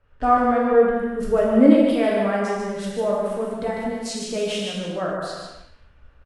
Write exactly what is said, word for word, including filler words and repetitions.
Thar remembered with what minute care the minds of the explorer before the definite cessation of the works.